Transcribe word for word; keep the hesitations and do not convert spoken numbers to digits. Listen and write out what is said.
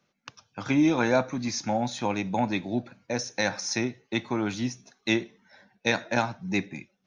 Rires et applaudissements sur les bancs des groupes S R C, écologistes et R R D P.